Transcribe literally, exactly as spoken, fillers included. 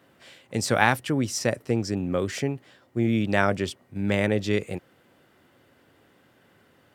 And so after we set things in motion, we now just manage it and